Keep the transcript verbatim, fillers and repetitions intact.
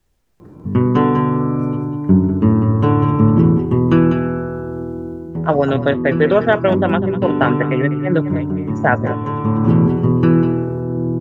Ah, bueno, perfecto. Y tú vas a hacer la pregunta más importante, que yo entiendo que es saber.